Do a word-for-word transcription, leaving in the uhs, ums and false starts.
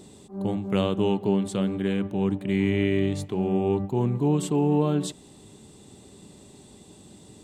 comprado con sangre por Cristo, con gozo al cielo.